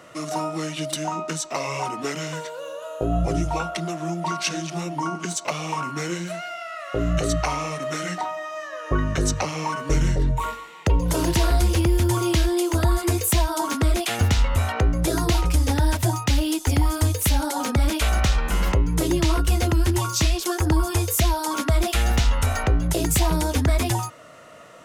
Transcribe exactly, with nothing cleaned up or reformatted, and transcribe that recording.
The way you do is automatic. When you walk in the room, you change my mood. It's automatic. It's automatic. It's automatic. Oh, darling, you the only one. It's automatic. No one can love the way you do. It's automatic. When you walk in the room, you change my mood. It's automatic. It's automatic.